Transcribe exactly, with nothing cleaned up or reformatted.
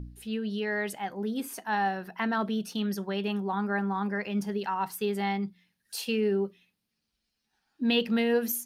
few years at least of M L B teams waiting longer and longer into the offseason to make moves